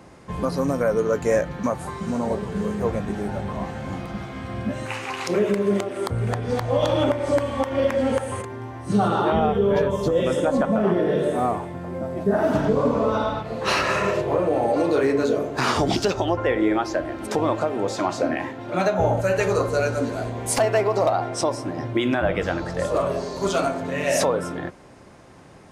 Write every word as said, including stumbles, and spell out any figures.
まあその中でどれだけ、まあ、物事を表現できるかのは。いやー、ちょっと難しかったな。ああ俺も思ったより言えたじゃん。思った思ったより言えましたね。飛ぶの覚悟してましたね。まあでも伝えたいことは伝えられたんじゃない？伝えたいことはそうですね。みんなだけじゃなくて。そうだね。こうじゃなくて。そうですね。